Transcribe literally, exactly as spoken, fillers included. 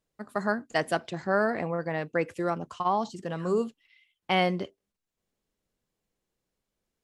work for her. That's up to her. And we're going to break through on the call. She's going to move. And